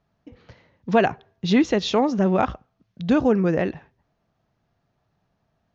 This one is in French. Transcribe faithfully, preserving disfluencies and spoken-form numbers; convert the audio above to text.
Voilà, j'ai eu cette chance d'avoir deux rôles modèles.